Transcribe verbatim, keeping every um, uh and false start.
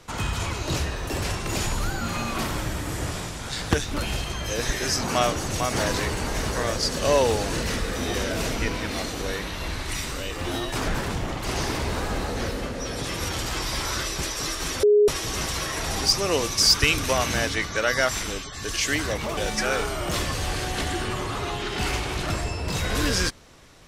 This is my my magic. Cross. Oh, yeah, getting him out the way right now. This little stink bomb magic that I got from the, the tree like that type. What is this?